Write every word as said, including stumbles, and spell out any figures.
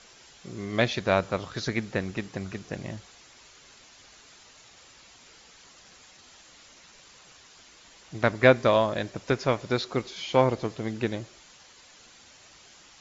ماشي، ده ده رخيصة جدا جدا جدا يعني. ده بجد اه، انت بتدفع في ديسكورد في الشهر تلتمية جنيه.